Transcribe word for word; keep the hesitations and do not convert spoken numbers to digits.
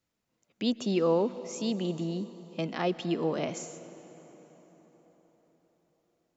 B T O, C B D, and I P O S.